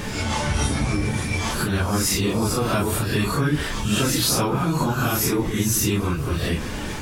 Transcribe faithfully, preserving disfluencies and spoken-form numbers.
佢哋開始澳洲大部分地區唔再接受香港駕照免試換本地。